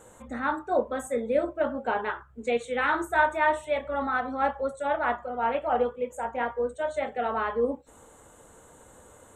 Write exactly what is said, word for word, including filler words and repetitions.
ધામ તો બસ લેવ પ્રભુ કા નામ। જય શ્રી રામ સાથે આ શેર કરવામાં આવ્યું હોય પોસ્ટર। વાત કરવામાં આવે કે ઓડિયો ક્લિપ સાથે આ પોસ્ટર શેર કરવામાં આવ્યું।